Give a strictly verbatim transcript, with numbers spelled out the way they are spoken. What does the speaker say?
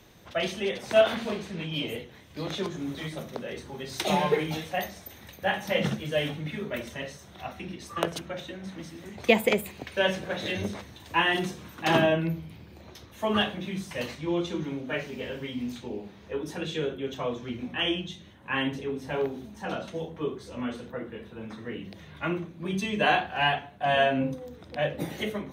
Basically, at certain points in the year, your children will do something that is called a Star Reader test. That test is a computer-based test. I think it's thirty questions, Missus Reed? Yes, it is. thirty questions. And um, from that computer test, your children will basically get a reading score. It will tell us your, your child's reading age, and it will tell, tell us what books are most appropriate for them to read. And we do that at, um, at different